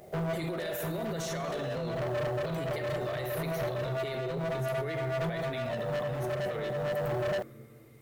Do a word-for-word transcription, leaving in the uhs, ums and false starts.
He could have flown the shouted note, but he kept his eyes fixed on the table, his grip tightening on the promissory.